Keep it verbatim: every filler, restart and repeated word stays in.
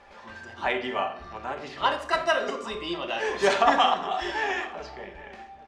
入りはもう何にしろあれ使ったら嘘ついていいまである。確かにね。